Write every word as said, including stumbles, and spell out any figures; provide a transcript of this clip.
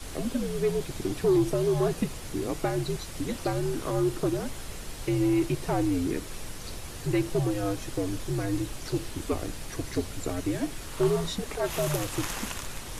Ama tabii bu benim fikrim. Çoğu insan romantik istiyor. Bence hiç değil. Ben Avrupa'da e, İtalya'yı, Deklama'ya aşık olmuşum. Bence çok güzel. Çok çok güzel bir yer. Onun dışında Prag'dan bahsettik.